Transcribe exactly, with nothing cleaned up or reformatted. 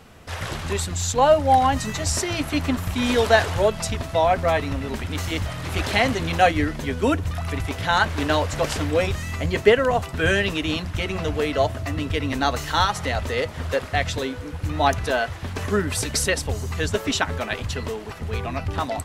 Do some slow winds and just see if you can feel that rod tip vibrating a little bit. And if you, if you can, then you know you're, you're good, but if you can't, you know it's got some weed, and you're better off burning it in, getting the weed off, and then getting another cast out there that actually might uh, prove successful, because the fish aren't going to eat your lure with the weed on it. Come on.